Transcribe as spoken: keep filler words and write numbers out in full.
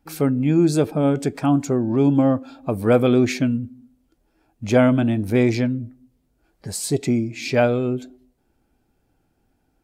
for news of her to counter rumour of revolution, German invasion, the city shelled.